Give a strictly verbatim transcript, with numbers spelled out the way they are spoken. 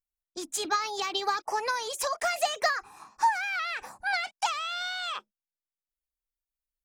一番槍はこの磯風が。